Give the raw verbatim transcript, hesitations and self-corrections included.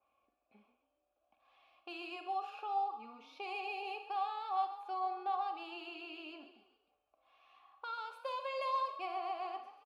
и бушующий, как цунами, оставляет